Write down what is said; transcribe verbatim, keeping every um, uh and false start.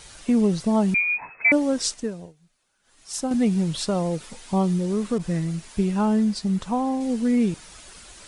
He was lying still, sunning himself on the riverbank behind some tall reeds.